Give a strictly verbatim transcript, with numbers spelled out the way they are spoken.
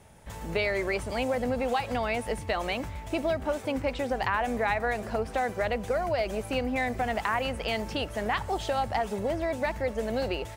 Very recently, where the movie White Noise is filming, people are posting pictures of Adam Driver and co-star Greta Gerwig. You see him here in front of Addie's Antiques, and that will show up as Wizard Records in the movie.